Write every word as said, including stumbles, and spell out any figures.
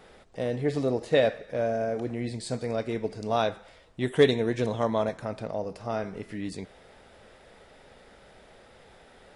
And here's a little tip, uh, when you're using something like Ableton Live, you're creating original harmonic content all the time if you're using